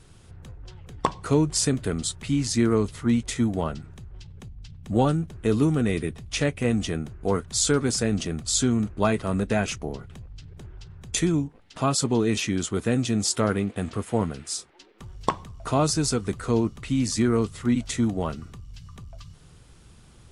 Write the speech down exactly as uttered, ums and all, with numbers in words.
Code symptoms P zero three two one. one. Illuminated check engine or service engine soon light on the dashboard. two. Possible issues with engine starting and performance. Causes of the code P zero three two one.